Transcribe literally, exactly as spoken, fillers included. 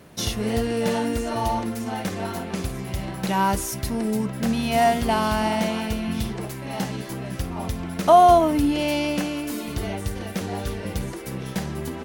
Das tut mir leid. Oh je.